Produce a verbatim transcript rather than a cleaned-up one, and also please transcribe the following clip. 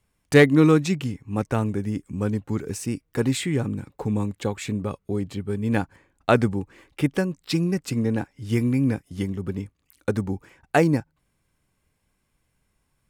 ꯇꯦꯛꯅꯣꯂꯣꯖꯤꯒꯤ ꯃꯇꯥꯡꯗꯗꯤ ꯃꯅꯤꯄꯨꯔ ꯑꯁꯤ ꯀꯔꯤꯁꯨ ꯌꯥꯝꯅ ꯈꯨꯃꯥꯡ ꯆꯥꯎꯁꯤꯟꯕ ꯑꯣꯏꯗ꯭ꯔꯤꯕꯅꯤꯅ ꯑꯗꯨꯕꯨ ꯈꯤꯇꯪ ꯆꯤꯡꯅ ꯆꯤꯡꯅꯅ ꯌꯦꯡꯅꯤꯡꯅ ꯌꯦꯡꯂꯨꯕꯅꯤ꯫ ꯑꯗꯨꯕꯨ ꯑꯩꯅ